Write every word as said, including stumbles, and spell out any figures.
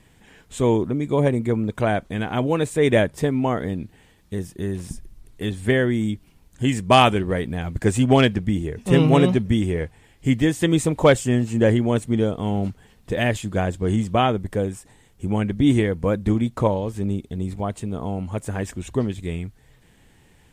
So let me go ahead and give him the clap. And I want to say that Tim Martin is is is very he's bothered right now because he wanted to be here. Tim mm-hmm. wanted to be here. He did send me some questions that he wants me to um to ask you guys, but he's bothered because he wanted to be here. But duty calls, and he and he's watching the um Hudson High School scrimmage game.